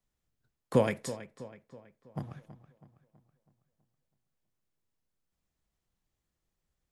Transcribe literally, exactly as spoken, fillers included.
correct. Correct, correct, correct, correct. En vrai.